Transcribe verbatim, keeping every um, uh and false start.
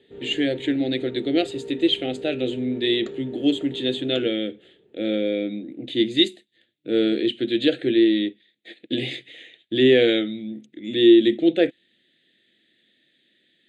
Je suis actuellement en école de commerce et cet été, je fais un stage dans une des plus grosses multinationales euh, euh, qui existent. Euh, et je peux te dire que les, les, les, euh, les, les contacts